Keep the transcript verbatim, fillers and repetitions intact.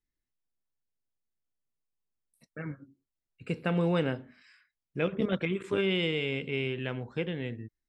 Está- Es que está muy buena. La última que vi fue eh, La mujer en el